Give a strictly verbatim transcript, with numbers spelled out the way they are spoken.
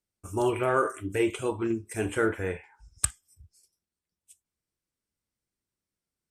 Mozart and Beethoven Concerti.